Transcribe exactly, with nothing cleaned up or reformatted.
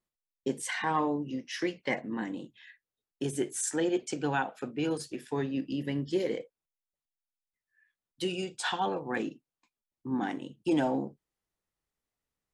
It's how you treat that money. Is it slated to go out for bills before you even get it? Do you tolerate money? You know,